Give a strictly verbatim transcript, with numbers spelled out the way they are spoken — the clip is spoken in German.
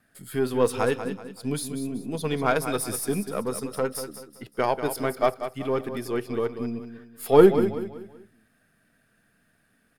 für sowas halten. Es muss, muss noch nicht mal heißen, dass sie es sind, aber es sind halt, ich behaupte jetzt mal gerade die Leute, die solchen Leuten folgen.